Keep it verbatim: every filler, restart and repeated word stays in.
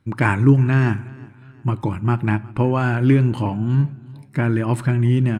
การล่วงหน้ามาก่อนมากนักเพราะว่าเรื่องของการเลย์ออฟครั้งนี้เนี่ย